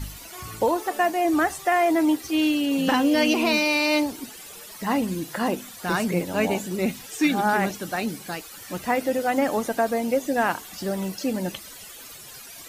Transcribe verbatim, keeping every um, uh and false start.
大阪弁マスターへの道番外編だいにかいですけれども。だいにかいですね。ついに来ました、はい、だいにかい。もうタイトルがね、大阪弁ですが、シドニーチームの